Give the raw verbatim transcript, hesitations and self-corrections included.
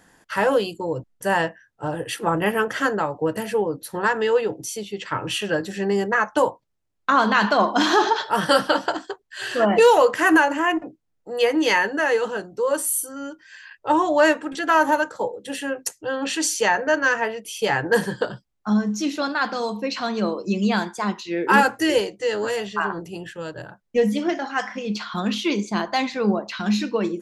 还有一个我在呃网站上看到过，但是我从来没有勇气去尝试的，就是那个纳豆。哦，纳豆，啊，因对，为我看到它黏黏的，有很多丝，然后我也不知道它的口就是嗯是咸的呢还是甜的呢？呃，据说纳豆非常有营养价值，如啊，对对，我也是这么听说的。有机会的话可以尝试一下，但是我尝试过一